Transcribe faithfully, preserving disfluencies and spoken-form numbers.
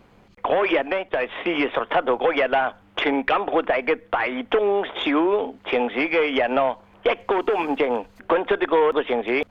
嗰日呢就係四月十七號嗰日啦，全柬埔寨嘅大中小城市嘅人哦，一個都唔剩，滾出呢個個城市。